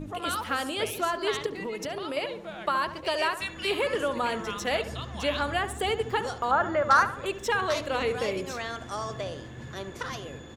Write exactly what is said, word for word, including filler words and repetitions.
स्थानीय स्वादिष्ट भोजन में पाक कला तेहन रोमांच छै जे हमरा सदिखन और लेबाक इच्छा होइत रहैत अछि।